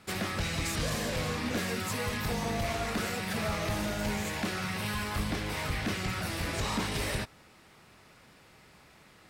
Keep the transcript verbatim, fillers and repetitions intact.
Experimenting for the cause.